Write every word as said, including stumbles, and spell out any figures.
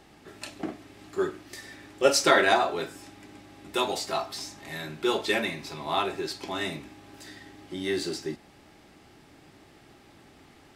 group. Let's start out with double stops, and Bill Jennings, in a lot of his playing, he uses the